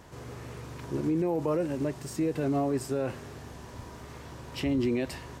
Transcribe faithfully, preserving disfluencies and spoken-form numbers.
let me know about it. I'd like to see it. I'm always uh, changing it.